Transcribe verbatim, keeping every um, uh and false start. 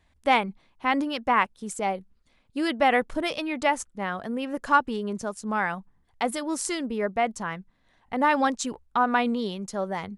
Then, handing it back, he said, "You had better put it in your desk now and leave the copying until tomorrow, as it will soon be your bedtime, and I want you on my knee until then."